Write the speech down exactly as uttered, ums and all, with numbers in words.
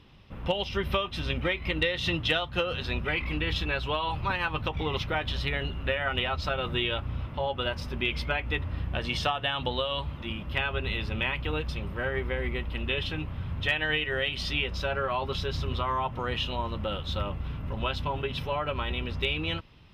Upholstery, folks, is in great condition. Gel coat is in great condition as well. Might have a couple little scratches here and there on the outside of the uh, hull, but that's to be expected. As you saw down below, the cabin is immaculate. It's in very, very good condition. Generator, A C, et cetera. All the systems are operational on the boat. So, from West Palm Beach, Florida, my name is Damien.